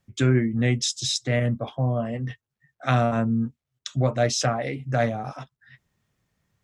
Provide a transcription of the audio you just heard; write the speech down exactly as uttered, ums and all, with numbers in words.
do needs to stand behind um, what they say they are.